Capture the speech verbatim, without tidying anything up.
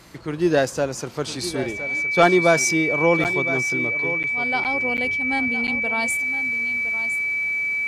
کردی داستا لەسەر فەرشی سووری توانی باسی ڕۆڵی خۆت لەم فیلمە بکەیت؟ والا ئەو ڕۆڵێک کە من بینیم بەڕاست